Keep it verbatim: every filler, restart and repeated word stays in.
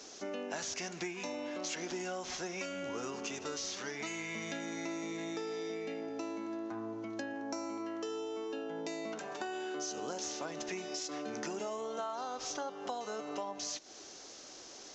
as can be, trivial thing will keep us free. So let's find peace in good old love, stop all the bombs.